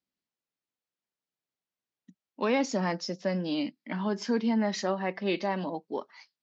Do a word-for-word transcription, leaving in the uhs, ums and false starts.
我也喜欢吃森林，然后秋天的时候还可以摘蘑菇。